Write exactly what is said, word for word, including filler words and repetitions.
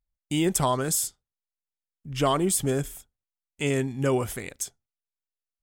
Ian Thomas, Jonnu Smith, and Noah Fant.